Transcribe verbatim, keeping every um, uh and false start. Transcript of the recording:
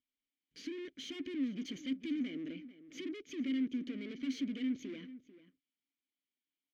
Sono scelte il diciassette novembre. Servizio garantito nelle fasce di garanzia.